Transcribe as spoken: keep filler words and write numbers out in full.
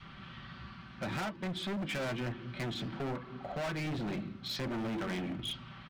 The Heartbeat Supercharger can support quite easily seven litre engines.